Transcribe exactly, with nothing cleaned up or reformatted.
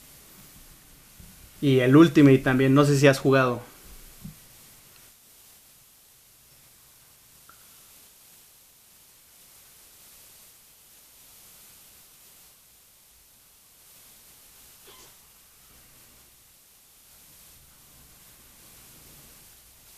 Y el Ultimate también, no sé si has jugado.